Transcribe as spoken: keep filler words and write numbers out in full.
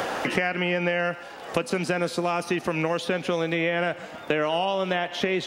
Academy in there. Put some Zenna Selassie from North Central Indiana. They're all in that chase.